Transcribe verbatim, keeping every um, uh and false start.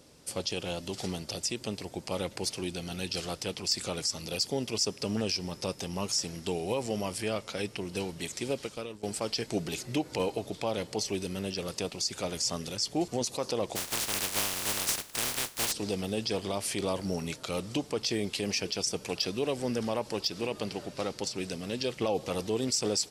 Facerea documentației pentru ocuparea postului de manager la Teatrul Sica Alexandrescu. Într-o săptămână jumătate, maxim două, vom avea caietul de obiective pe care îl vom face public. După ocuparea postului de manager la Teatrul Sica Alexandrescu, vom scoate la concurs undeva în luna septembrie postul de manager la Filarmonică. După ce încheiem și această procedură, vom demara procedura pentru ocuparea postului de manager la Opera. Dorim să le